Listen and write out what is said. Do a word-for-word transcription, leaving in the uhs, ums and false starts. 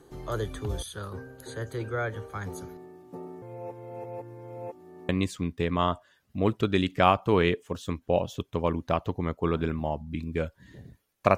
other tools, so set to the garage and find some. Su un tema molto delicato e forse un po' sottovalutato come quello del mobbing.